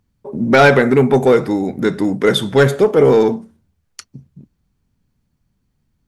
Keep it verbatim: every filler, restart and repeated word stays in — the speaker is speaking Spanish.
Va a depender un poco de tu, de tu presupuesto, pero